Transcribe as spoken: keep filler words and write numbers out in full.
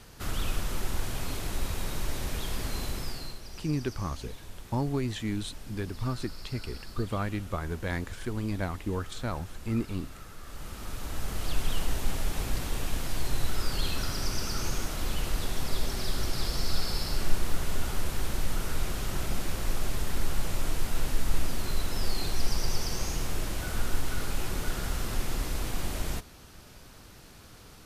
Making a deposit. Always use the deposit ticket provided by the bank, filling it out yourself in ink.